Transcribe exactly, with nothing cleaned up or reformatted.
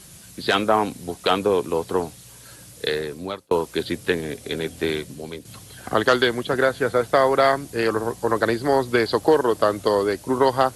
y se andan buscando los otros eh, muertos que existen en este momento. Alcalde, muchas gracias. A esta hora, eh, los organismos de socorro, tanto de Cruz Roja